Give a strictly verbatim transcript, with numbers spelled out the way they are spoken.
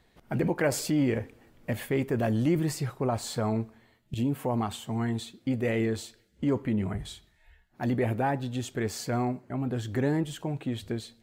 A democracia é feita da livre circulação de informações, ideias e opiniões. A liberdade de expressão é uma das grandes conquistas